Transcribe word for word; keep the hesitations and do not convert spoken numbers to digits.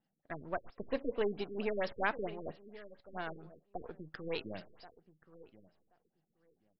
And what specifically did you hear us grappling with? Um, that would be great. Yeah.